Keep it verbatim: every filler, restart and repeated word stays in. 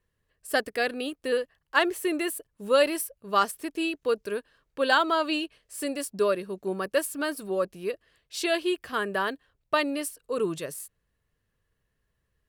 ستکرنی تہٕ أمۍ سٕنٛدِس وٲرِث واسِستھی پُتر پُلاماوی سٕنٛدِس دورِ حکوٗمتَس منٛز ووت یہِ شٲہی خاندان پننِس عروجَس۔